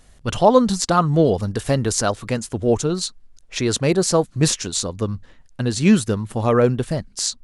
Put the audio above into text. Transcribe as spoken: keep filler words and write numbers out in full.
But Holland has done more than defend herself against the waters. She has made herself mistress of them, and has used them for her own defence.